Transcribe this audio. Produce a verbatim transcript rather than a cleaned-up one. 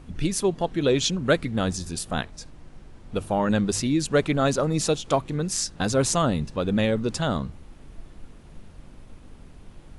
The peaceful population recognizes this fact. The foreign embassies recognize only such documents as are signed by the mayor of the town.